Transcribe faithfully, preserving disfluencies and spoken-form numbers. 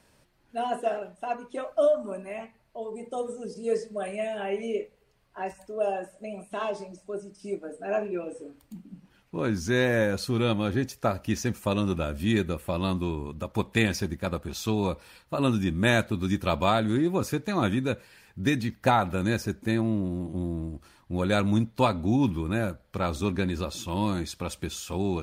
Nossa, sabe que eu amo, né? Ouvir todos os dias de manhã aí as tuas mensagens positivas. Maravilhoso. Pois é, Surama, a gente está aqui sempre falando da vida, falando da potência de cada pessoa, falando de método de trabalho, e você tem uma vida dedicada, né? Você tem um, um, um olhar muito agudo, né? Para as organizações, para as pessoas.